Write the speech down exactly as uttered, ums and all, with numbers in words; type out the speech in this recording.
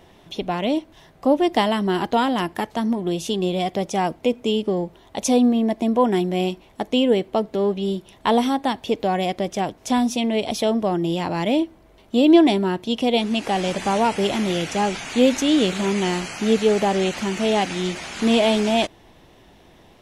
ဖြစ်ပါတယ်။ကိုဗစ်ကာလမှာအသွားအလာကန့်သတ်မှုတွေရှိနေတဲ့အတွက်ကြောင့်တစ်သီးကိုအချိန်မီမတင်ပို့နိုင်ပဲအသီးတွေပုတ်တိုးပြီးအလဟတဖြစ်သွားတဲ့အတွက်ကြောင့်ချမ်းရှင်တွေအရှုံးပေါ်နေရပါတယ်။ရေးမြို့နယ်မှာပြီးခဲ့တဲ့နှစ်ကလည်းတဘာဝဘေးအန္တရာယ်ကြောင့်ရေကြီးရေလွှမ်းတာမြေပြိုတာတွေခံခဲ့ရပြီးနေအိမ်နဲ့